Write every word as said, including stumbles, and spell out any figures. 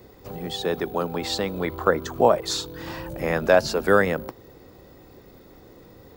who said that when we sing, we pray twice. And that's a very important